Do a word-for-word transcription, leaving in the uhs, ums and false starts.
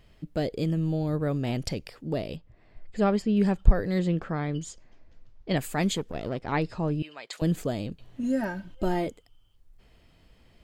but in a more romantic way. Because obviously you have partners in crimes in a friendship way. Like, I call you my twin flame. Yeah. But